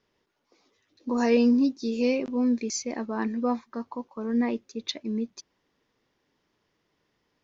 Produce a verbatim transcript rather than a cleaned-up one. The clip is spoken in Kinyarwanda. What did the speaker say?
ngo hari nk'igihe bumvise abantu bavuga ko corona itica imiti